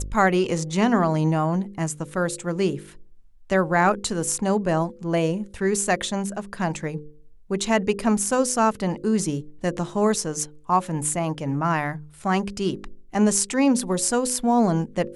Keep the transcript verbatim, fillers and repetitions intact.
party is generally known as the First Relief. Their route to the snow belt lay through sections of country which had become so soft and oozy that the horses often sank in mire, flank deep, and the streams were so swollen that